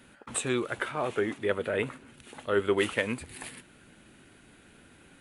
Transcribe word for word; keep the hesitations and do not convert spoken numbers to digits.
to a car boot the other day, over the weekend,